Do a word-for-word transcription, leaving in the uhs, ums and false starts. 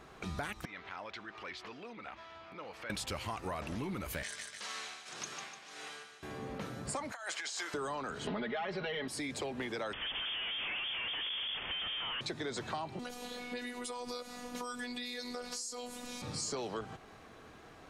Back the Impala to replace the Lumina. No offense to Hot Rod Lumina fans. Some cars just suit their owners. When the guys at A M C told me that our took it as a compliment, maybe it was all the burgundy and the silver. Silver.